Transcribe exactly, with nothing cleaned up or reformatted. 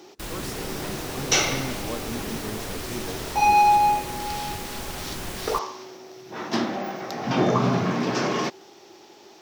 First, understand what you can bring to the table.